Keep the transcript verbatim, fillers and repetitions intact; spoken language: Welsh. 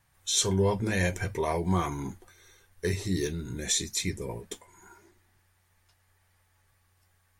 Sylwodd neb heblaw mam ei hun nes i ti ddod.